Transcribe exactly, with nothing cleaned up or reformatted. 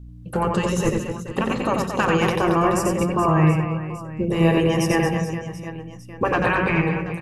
Y como tú dices, creo que es concepto abierto, ¿no? Ese tipo de, de alineaciones. Bueno, creo que